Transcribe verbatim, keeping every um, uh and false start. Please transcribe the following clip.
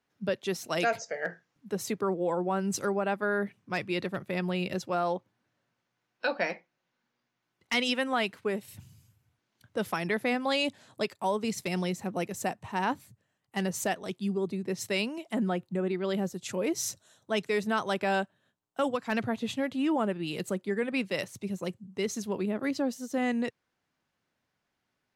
but just like that's fair. The super war ones or whatever might be a different family as well. Okay. And even like with the Finder family, like all of these families have like a set path and a set like you will do this thing, and like nobody really has a choice. Like there's not like a, oh, what kind of practitioner do you want to be? It's like you're going to be this because like this is what we have resources in.